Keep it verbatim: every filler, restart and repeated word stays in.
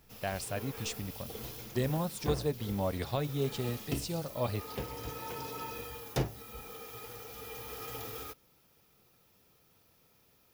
درصدی پیش بینی کنید. دمانس جزو بیماری‌هاییه که بسیار آهسته